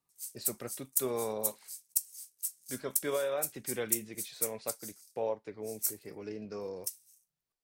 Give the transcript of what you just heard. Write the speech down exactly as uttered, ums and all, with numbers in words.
e soprattutto più, che- più vai avanti più realizzi che ci sono un sacco di porte comunque che volendo